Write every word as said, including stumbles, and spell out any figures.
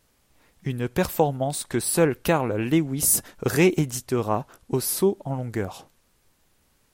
Une performance que seul Carl Lewis rééditera au saut en longueur.